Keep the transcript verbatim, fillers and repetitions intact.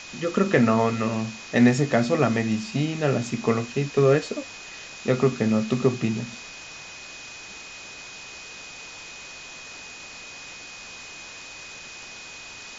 Yo creo que no, no. En ese caso, la medicina, la psicología y todo eso, yo creo que no. ¿Tú qué opinas?